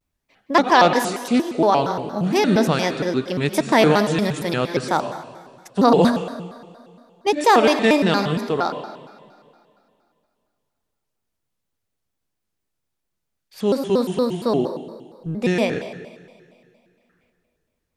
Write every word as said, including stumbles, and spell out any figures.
だから私結構あの、お遍路さんやった時めっちゃ台湾人の人に会ってさ、そう。めっちゃ歩いてんねん、あの人ら。そうそうそうそう。で、